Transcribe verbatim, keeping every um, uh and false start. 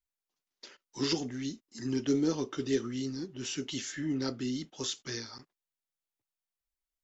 Aujourd'hui, il ne demeure que des ruines de ce qui fut une abbaye prospère.